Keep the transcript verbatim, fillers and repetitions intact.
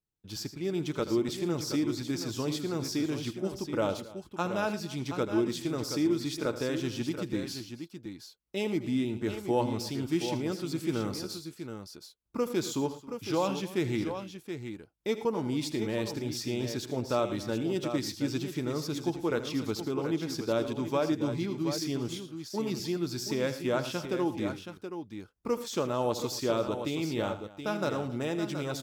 Disciplina indicadores financeiros e decisões financeiras de curto prazo. Análise de indicadores financeiros e estratégias de liquidez. M B A em Performance em Investimentos e Finanças. Professor Jorge Ferreira. Economista e mestre em Ciências Contábeis na linha de pesquisa de Finanças Corporativas pela Universidade do Vale do Rio dos Sinos, Unisinos e C F A Charteroder. Profissional associado à T M A, Turnaround Management